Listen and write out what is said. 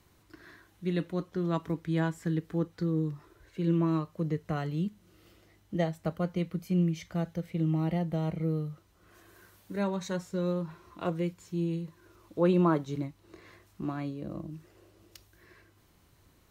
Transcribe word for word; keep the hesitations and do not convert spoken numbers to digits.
vi le pot apropia, să le pot filma cu detalii. De asta poate e puțin mișcată filmarea, dar vreau așa să aveți o imagine mai